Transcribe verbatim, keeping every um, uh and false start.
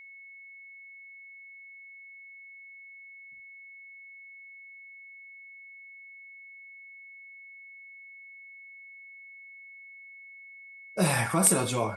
Eh, qua se la gioca.